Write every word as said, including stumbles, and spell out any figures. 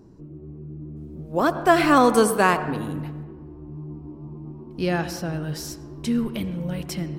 What the hell does that mean? Yeah, Silas, do enlighten.